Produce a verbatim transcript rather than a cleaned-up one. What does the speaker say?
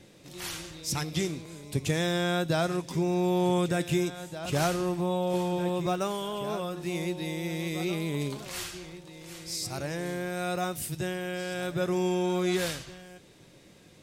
سنگین تو که در کودکی کرب و بلا دیدی، سر رفته به روی